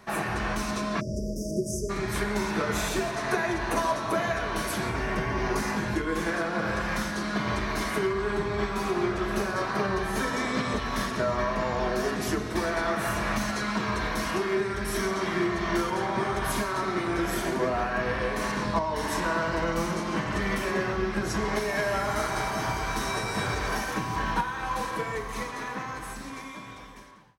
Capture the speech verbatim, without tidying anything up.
Listen to the shit they pump into your head, filling you with apathy. Now it's your breath. Wait until you know the time is right. All the time, the end is near. I'll make it.